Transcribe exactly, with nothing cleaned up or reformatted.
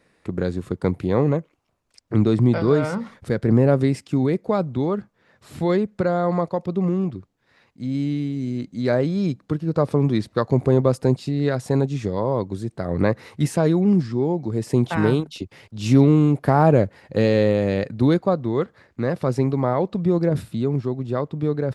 que o Brasil foi campeão, né? Em dois mil e dois, Aham. foi a primeira vez que o Equador foi para uma Copa do Mundo. E, e aí, por que eu tava falando isso? Porque eu acompanho bastante a cena de jogos e tal, né? E saiu um jogo Tá. recentemente de um cara eh, do Equador, né? Fazendo uma autobiografia, um jogo de autobiografia